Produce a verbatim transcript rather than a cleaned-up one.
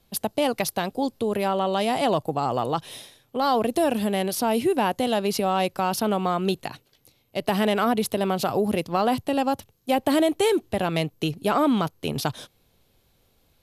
pelkästään kulttuurialalla ja elokuva-alalla. Lauri Törhönen sai hyvää televisioaikaa sanomaan mitä? Että hänen ahdistelemansa uhrit valehtelevat ja että hänen temperamentti ja ammattinsa